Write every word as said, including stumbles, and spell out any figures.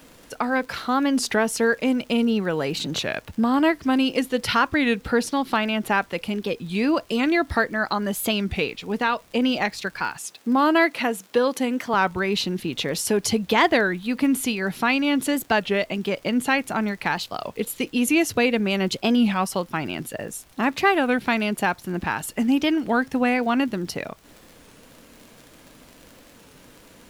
are a common stressor in any relationship. Monarch Money is the top-rated personal finance app that can get you and your partner on the same page without any extra cost. Monarch has built-in collaboration features, so together you can see your finances, budget, and get insights on your cash flow. It's the easiest way to manage any household finances. I've tried other finance apps in the past, and they didn't work the way I wanted them to.